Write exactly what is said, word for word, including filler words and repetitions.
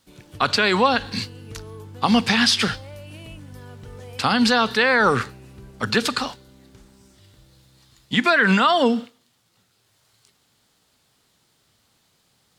I'll tell you what, I'm a pastor. Times out there are difficult. You better know.